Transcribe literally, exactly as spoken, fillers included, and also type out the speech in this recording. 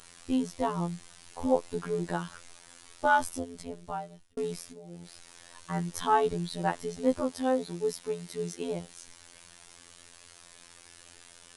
"He's down," caught the Gruagach, fastened him by the three smalls, and tied him so that his little toes were whispering to his ears.